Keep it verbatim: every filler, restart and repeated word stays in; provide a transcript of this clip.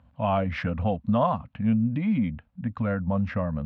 "I should hope not, indeed," declared Moncharmin.